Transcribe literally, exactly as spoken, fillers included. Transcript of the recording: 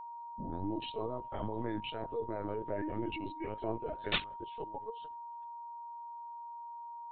مشتاقم تمام امشب تا برنامه بیان جزئیات آن در خدمت شما باشم.